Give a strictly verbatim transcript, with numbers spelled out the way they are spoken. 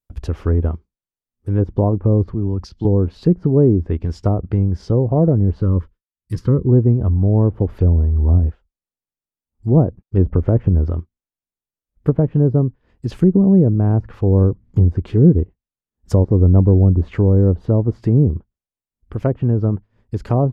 to freedom. In this blog post, we will explore six ways that you can stop being so hard on yourself and start living a more fulfilling life. What is perfectionism? Perfectionism is frequently a mask for insecurity. It's also the number one destroyer of self-esteem. Perfectionism is caused